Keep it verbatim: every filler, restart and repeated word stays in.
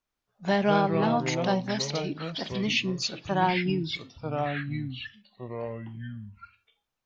There are large diversity of definitions that are used.